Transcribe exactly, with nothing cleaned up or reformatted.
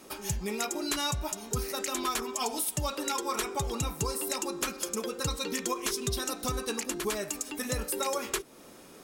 Ninga ku napa uhlata marum a usquat na ku rapa una voice ya ku drip no ku teka so dibo ishi mchana toilet no ku gwet the lyrics that way